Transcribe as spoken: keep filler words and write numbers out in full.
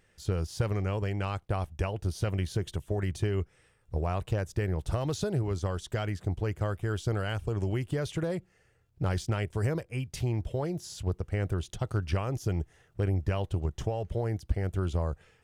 So seven and oh. They knocked off Delta seventy-six to forty-two. The Wildcats' Daniel Thomason, who was our Scotty's Complete Car Care Center Athlete of the Week yesterday. Nice night for him. eighteen points with the Panthers. Tucker Johnson leading Delta with twelve points. Panthers are